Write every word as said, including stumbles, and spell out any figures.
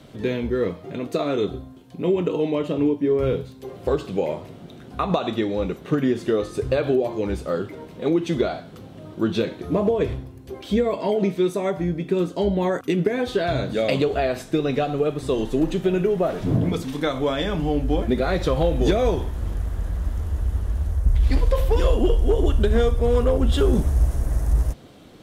Damn girl, and I'm tired of it. No wonder Omar trying to whoop your ass. First of all, I'm about to get one of the prettiest girls to ever walk on this earth. And what you got? Rejected. My boy, Kiara only feels sorry for you because Omar embarrassed your ass. Yo. And your ass still ain't got no episode, so what you finna do about it? You must have forgot who I am, homeboy. Nigga, I ain't your homeboy. Yo! Yo, what the fuck? Yo, what, what, what the hell going on with you?